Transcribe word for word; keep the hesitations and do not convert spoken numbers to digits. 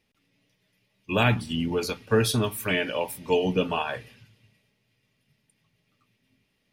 Laghi was a personal friend of Golda Meir.